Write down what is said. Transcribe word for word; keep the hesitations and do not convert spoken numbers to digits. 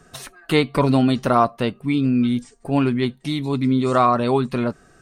che cronometrate, quindi con l'obiettivo di migliorare oltre la